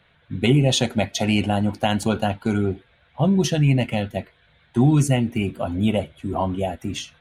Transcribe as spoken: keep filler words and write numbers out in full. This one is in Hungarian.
Béresek meg cselédlányok táncolták körül, hangosan énekeltek, túlzengték a nyirettyű hangját is.